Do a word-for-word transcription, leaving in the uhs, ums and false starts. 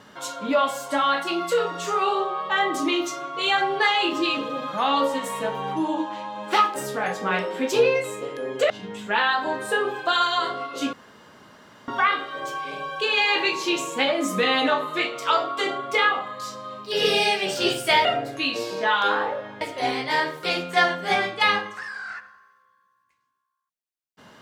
You're starting to drool and meet the young lady who calls herself cool. That's right, my pretties. She travelled so far, she right. Giving, she says, benefit of the doubt. Giving, she said, don't be shy. Benefit of the doubt.